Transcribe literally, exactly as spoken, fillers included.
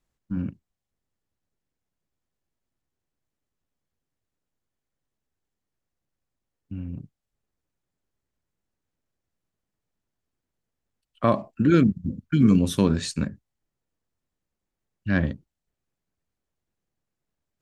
うん。うん。あ、ルーム、ルームもそうですね。はい。